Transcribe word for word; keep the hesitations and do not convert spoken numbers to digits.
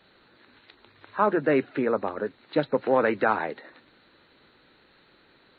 How did they feel about it just before they died?